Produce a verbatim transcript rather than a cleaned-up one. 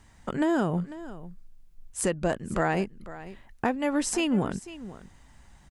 "No, no," said Button-Bright. "I've never seen one."